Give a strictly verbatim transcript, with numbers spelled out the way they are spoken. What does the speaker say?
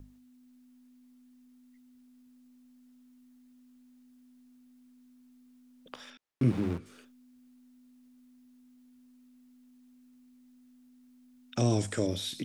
Mhm. Oh, of course.